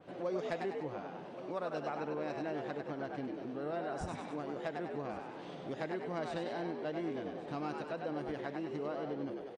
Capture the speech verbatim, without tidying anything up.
ويحركها. ورد بعض الروايات لا يحركها، لكن الرواية الأصح ويحركها يحركها شيئا قليلا كما تقدم في حديث وائل بن